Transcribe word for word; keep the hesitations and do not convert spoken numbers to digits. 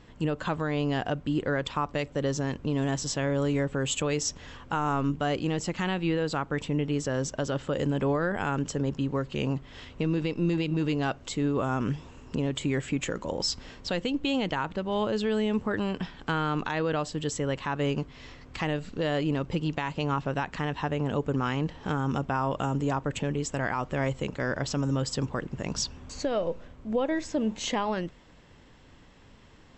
you know, covering a, a beat or a topic that isn't, you know, necessarily your first choice. Um, but, you know, to kind of view those opportunities as, as a foot in the door um, to maybe working, you know, moving, moving, moving up to, um, you know, to your future goals. So I think being adaptable is really important. Um, I would also just say like having kind of, uh, you know, piggybacking off of that, kind of having an open mind um, about um, the opportunities that are out there, I think are, are some of the most important things. So what are some challenges?